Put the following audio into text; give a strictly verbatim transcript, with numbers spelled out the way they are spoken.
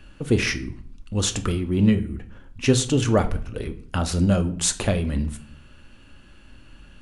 of issue was to be renewed just as rapidly as the notes came in.